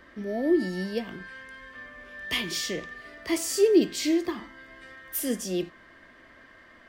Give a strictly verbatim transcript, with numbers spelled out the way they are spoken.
模一样。但是他心里知道自己